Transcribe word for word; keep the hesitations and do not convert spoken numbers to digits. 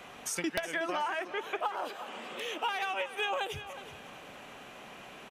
Yes, you're live. Oh, I always knew it.